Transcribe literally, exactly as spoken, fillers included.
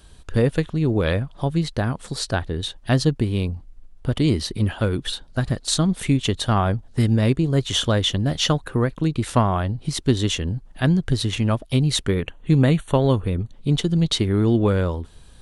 perfectly aware of his doubtful status as a being, but is in hopes that at some future time there may be legislation that shall correctly define his position and the position of any spirit who may follow him into the material world.